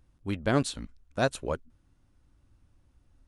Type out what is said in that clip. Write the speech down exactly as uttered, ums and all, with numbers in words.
We'd bounce him, that's what.